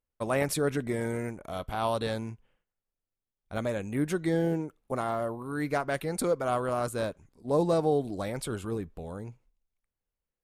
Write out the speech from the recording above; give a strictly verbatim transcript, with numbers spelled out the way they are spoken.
a Lancer, a Dragoon, a Paladin, and I made a new Dragoon when I re got back into it, but I realized that low-level Lancer is really boring.